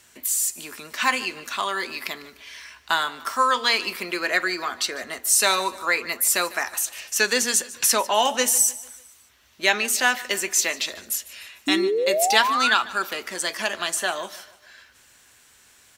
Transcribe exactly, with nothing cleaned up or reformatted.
It's, you can cut it, you can color it, you can um, curl it, you can do whatever you want to it. And it's so great and it's so fast. So this is, so all this yummy stuff is extensions. And it's definitely not perfect because I cut it myself.